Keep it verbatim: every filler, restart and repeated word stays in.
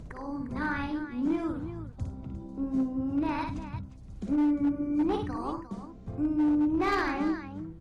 nine, noodle, net, nickel, nine.